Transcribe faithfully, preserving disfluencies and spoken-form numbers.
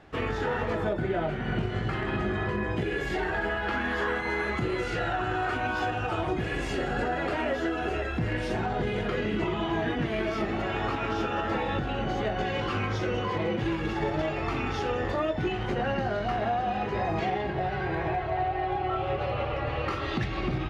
Keisha, Sophia. Keisha, Keisha, Keisha, Keisha, shout it every morning. Keisha, Keisha, Keisha, Keisha, Keisha, oh Keisha, yeah.